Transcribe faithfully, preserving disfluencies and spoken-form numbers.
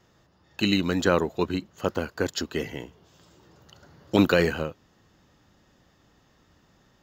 Kilimanjaro को भी फतह कर चुके हैं। उनका यह